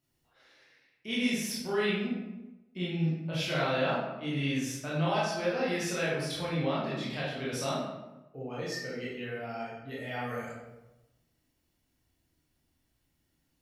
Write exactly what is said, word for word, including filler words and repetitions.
It is spring in Australia. It is a nice weather. Yesterday it was twenty-one. Did you catch a bit of sun? Always got to get your uh, your hour out.